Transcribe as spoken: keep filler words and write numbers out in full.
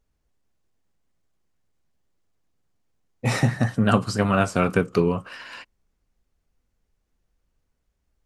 No, pues qué mala suerte tuvo.